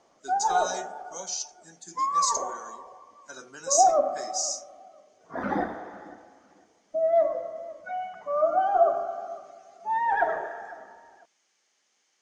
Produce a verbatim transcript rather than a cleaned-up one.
The tide rushed into the estuary at a menacing pace.